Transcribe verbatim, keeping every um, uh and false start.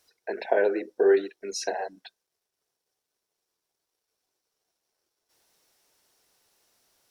entirely buried in sand.